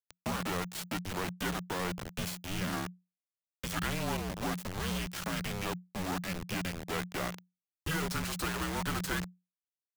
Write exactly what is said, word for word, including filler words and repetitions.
That's been identified this year. Is there anyone worth really trading up for and getting that guy? Yeah, it's interesting. I mean, we're going to take